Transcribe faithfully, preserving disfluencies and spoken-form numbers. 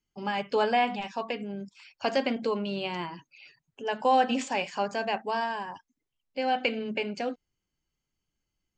ของมายตัวแรกเนี่ยเขาเป็นเขาจะเป็นตัวเมียแล้วก็นิสัยเขาจะแบบว่าเรียกว่าเป็นเป็นเจ้า